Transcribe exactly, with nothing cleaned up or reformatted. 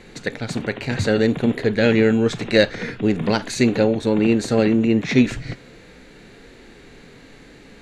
The class of Picasso, then come Cadonia and Rustica with Black Cinco also on the inside, Indian Chief.